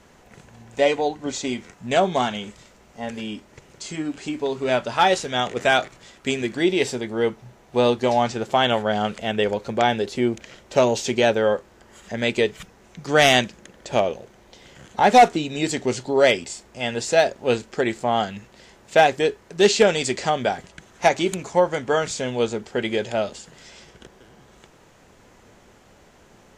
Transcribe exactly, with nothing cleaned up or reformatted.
they will receive no money, and the two people who have the highest amount, without being the greediest of the group, will go on to the final round, and they will combine the two totals together and make a grand total. I thought the music was great, and the set was pretty fun. In fact, th this show needs a comeback. Heck, even Corbin Bernsen was a pretty good host.